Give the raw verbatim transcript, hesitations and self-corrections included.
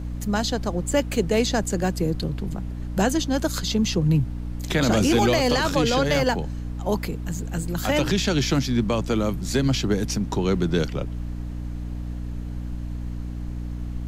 את מה שאתה רוצה כדי שההצגה תהיה יותר טובה. ואז יש שני תרחישים שונים. כן, אבל זה לא התרחיש שהיה פה. אוקיי, אז, אז לכן... התרחיש הראשון שדיברת עליו, זה מה שבעצם קורה בדרך כלל.